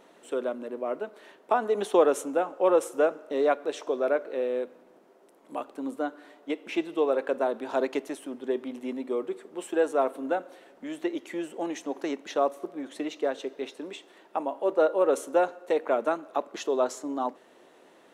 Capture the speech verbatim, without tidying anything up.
söylemleri vardı. Pandemi sonrasında orası da e, yaklaşık olarak e, baktığımızda yetmiş yedi dolara kadar bir hareketi sürdürebildiğini gördük. Bu süre zarfında yüzde iki yüz on üç nokta yetmiş altılık bir yükseliş gerçekleştirmiş. Ama o da orası da tekrardan altmış dolar sınırının altında.